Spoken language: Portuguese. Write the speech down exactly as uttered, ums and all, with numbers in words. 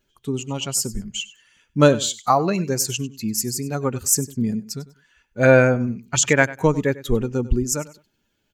que todos nós já sabemos. Mas, além dessas notícias, ainda agora recentemente, um, acho que era a co-diretora da Blizzard,